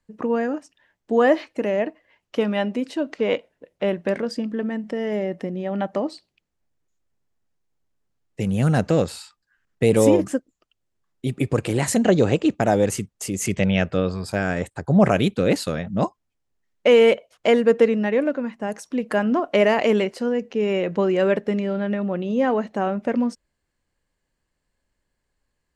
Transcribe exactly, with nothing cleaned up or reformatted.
pruebas. ¿Puedes creer que me han dicho que el perro simplemente tenía una tos? Tenía una tos, Sí, pero exacto. ¿y, y por qué le hacen rayos X para ver si, si, si tenía tos? O sea, está como rarito eso, ¿eh? ¿No? Eh, el veterinario lo que me estaba explicando era el hecho de que podía haber tenido una neumonía o estaba enfermo